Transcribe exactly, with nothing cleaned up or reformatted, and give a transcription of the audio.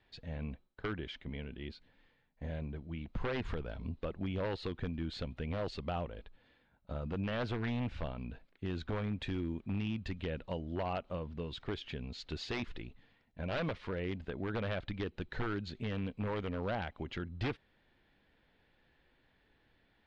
and Kurdish communities, and we pray for them, but we also can do something else about it. Uh, the Nazarene Fund is going to need to get a lot of those Christians to safety, and I'm afraid that we're going to have to get the Kurds in northern Iraq, which are different.